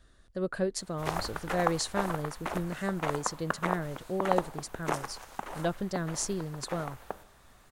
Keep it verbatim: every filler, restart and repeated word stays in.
There were coats of arms of the various families with whom the Hanburys had intermarried all over these panels, and up and down the ceiling as well.